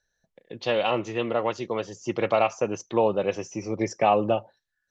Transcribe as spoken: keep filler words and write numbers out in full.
Cioè, anzi sembra quasi come se si preparasse ad esplodere se si surriscalda.